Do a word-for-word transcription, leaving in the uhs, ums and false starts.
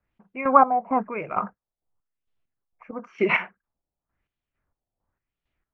因为外卖太贵了，吃不起。